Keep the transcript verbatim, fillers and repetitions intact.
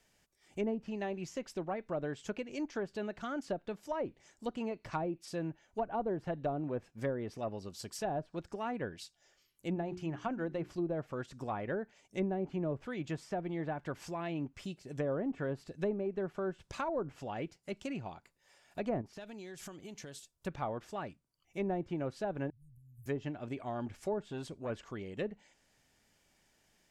In eighteen ninety-six, the Wright brothers took an interest in the concept of flight, looking at kites and what others had done with various levels of success with gliders. In nineteen hundred, they flew their first glider. In nineteen oh three, just seven years after flying piqued their interest, they made their first powered flight at Kitty Hawk. Again, seven years from interest to powered flight. In nineteen oh seven, a division of the Armed Forces was created.